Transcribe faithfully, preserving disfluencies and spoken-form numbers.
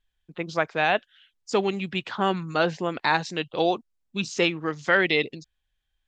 and things like that. So when you become Muslim as an adult, we say reverted